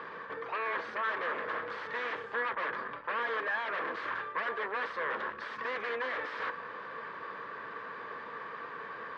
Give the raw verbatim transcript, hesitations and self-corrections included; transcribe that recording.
Paul Simon, Steve Forbert, Brian Adams, Brenda Russell, Stevie Nicks.